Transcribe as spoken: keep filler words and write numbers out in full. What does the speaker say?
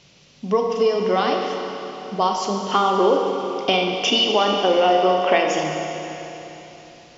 Brookville Drive, Ba Song Pa Road, and T one Arrival Crescent.